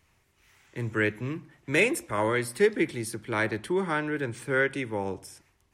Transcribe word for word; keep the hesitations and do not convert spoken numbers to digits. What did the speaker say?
In Britain, mains power is typically supplied at two hundred thirty volts.